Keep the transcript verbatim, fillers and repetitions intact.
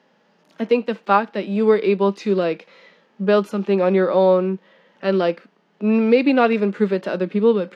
I think the fact that you were able to like build something on your own and like maybe not even prove it to other people, but